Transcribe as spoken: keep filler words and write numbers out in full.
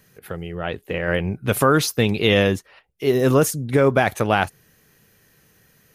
from you right there. And the first thing is, it, let's go back to last